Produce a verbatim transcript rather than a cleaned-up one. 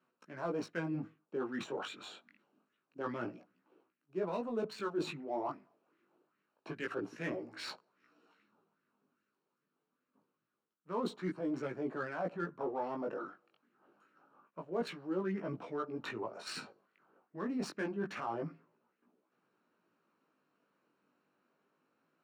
and how they spend their resources, their money. Give all the lip service you want to different things. Those two things, I think, are an accurate barometer of what's really important to us. Where do you spend your time?